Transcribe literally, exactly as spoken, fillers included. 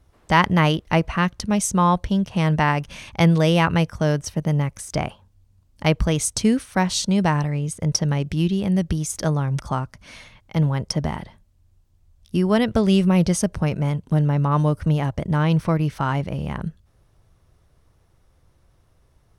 That night, I packed my small pink handbag and lay out my clothes for the next day. I placed two fresh new batteries into my Beauty and the Beast alarm clock and went to bed. You wouldn't believe my disappointment when my mom woke me up at nine forty-five a.m.